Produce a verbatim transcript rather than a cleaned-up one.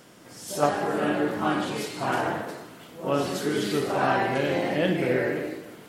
suffered under Pontius Pilate, was crucified and buried,